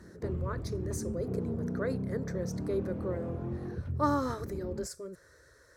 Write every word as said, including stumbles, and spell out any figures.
been watching this awakening with great interest, gave a groan. Oh, the oldest one.